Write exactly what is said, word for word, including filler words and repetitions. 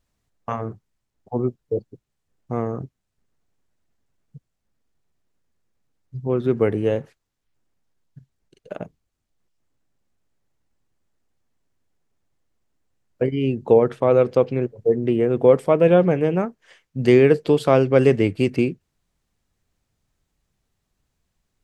हाँ, वो भी कर सकते। हाँ, वो भी बढ़िया है यार। भाई गॉड फादर तो अपनी लेजेंड ही है। गॉड फादर यार मैंने ना डेढ़ दो साल पहले देखी थी।